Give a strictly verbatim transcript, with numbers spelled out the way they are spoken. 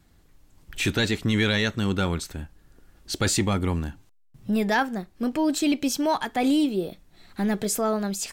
Читать их невероятное удовольствие. Спасибо огромное. Недавно мы получили письмо от Оливии. Она прислала нам стихотворение.